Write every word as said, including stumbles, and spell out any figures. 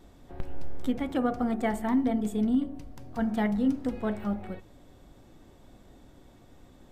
Kita coba pengecasan dan di sini on charging to port output.